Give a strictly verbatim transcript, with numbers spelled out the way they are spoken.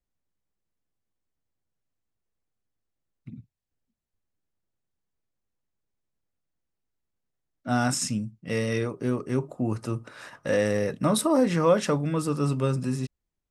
Ah, sim, é, eu, eu, eu curto. É, não só o Red Hot, algumas outras bandas